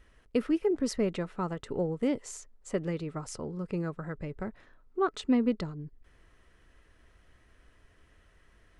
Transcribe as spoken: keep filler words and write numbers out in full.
"If we can persuade your father to all this," said Lady Russell, looking over her paper, "much may be done."